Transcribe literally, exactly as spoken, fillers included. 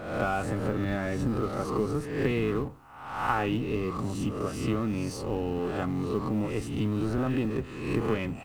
las enfermedades, entre otras cosas, pero hay eh, como situaciones o, digamos, como estímulos del ambiente que pueden